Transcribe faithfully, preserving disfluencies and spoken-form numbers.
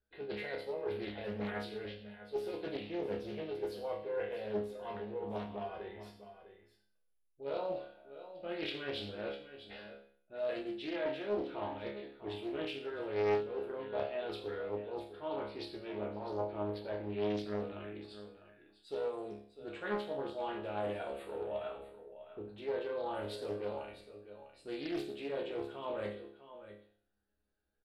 Could the Transformers be headmasters? Well, so could the humans. The humans could swap their heads onto robot bodies. Well, funny you should mention that. Uh, in the G I Joe comic, which we mentioned earlier, both owned by Hasbro, both comics used to be made by Marvel Comics back in the eighties and early nineties. So the Transformers line died out for a while, but the G I Joe line is still going. So they used the G I Joe comic